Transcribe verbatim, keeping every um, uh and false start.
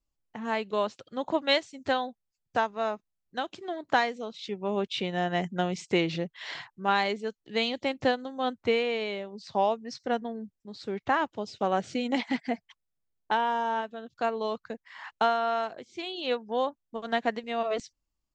Ai, gosto. No começo, então, tava. Não que não tá exaustiva a rotina, né? Não esteja. Mas eu venho tentando manter os hobbies pra não, não surtar, posso falar assim, né? Ah, pra não ficar louca. Ah, sim, eu vou, vou na academia uma vez.